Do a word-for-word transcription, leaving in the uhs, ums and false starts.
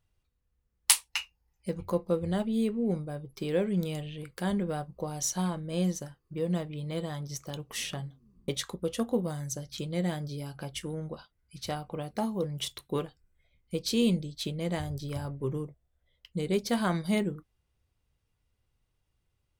Ebikopo bina by'eibumba biteire orunyiriri kandi babikwasa aha meeza byona biine erangi zitarikushushana. Ekikopo ky'okubanza kiine erangi ya kacungwa, ekyakurataho nikitukura, ekindi kiine erangi ya bururu reero ekyaha muheru